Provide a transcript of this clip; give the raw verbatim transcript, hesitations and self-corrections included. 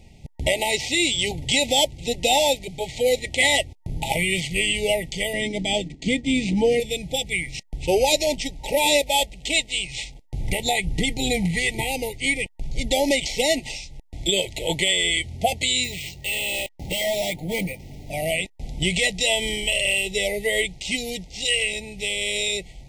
And I see you give up the dog before the cat. Obviously you are caring about kitties more than puppies. So why don't you cry about the kitties that like people in Vietnam are eating? It don't make sense. Look, okay, puppies, uh, they're like women, alright? You get them, uh, they're very cute and uh,